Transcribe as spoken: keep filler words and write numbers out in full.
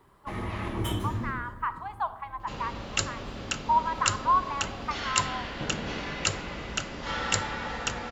ห้องน้ำค่ะช่วยส่งใครมาจัดการที่ไหนโทรมาสามรอบแล้วไม่มีใครมาเลย